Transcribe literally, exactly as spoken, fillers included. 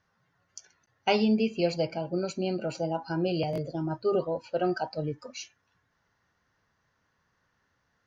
Hay indicios de que algunos miembros de la familia del dramaturgo fueron católicos.